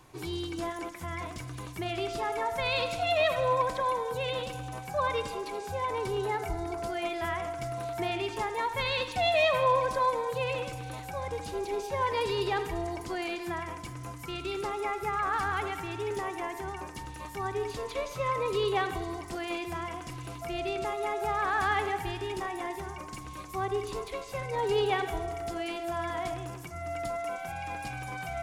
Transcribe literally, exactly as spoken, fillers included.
一阳开，美丽小鸟飞去无踪影，我的青春像你一样不回来。美丽小鸟飞去无踪影，我的青春像你一样不回来。别的那呀呀呀，别的那呀哟，我的青春像你一样不回来。别的那呀呀呀，别的那呀哟，我的青春像你一样不回来。